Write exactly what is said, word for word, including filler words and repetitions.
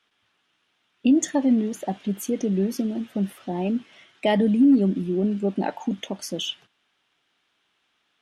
Intravenös applizierte Lösungen von freien Gadolinium-Ionen wirken akut toxisch.